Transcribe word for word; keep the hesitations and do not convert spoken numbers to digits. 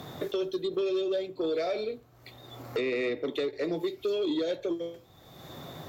todo este tipo de deudas incobrables, eh, porque hemos visto, y ya esto lo